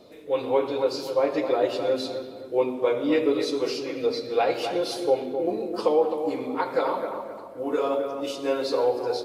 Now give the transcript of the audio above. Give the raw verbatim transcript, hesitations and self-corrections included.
Und heute das zweite Gleichnis. Und bei mir wird es überschrieben, das Gleichnis vom Unkraut im Acker. Oder ich nenne es auch das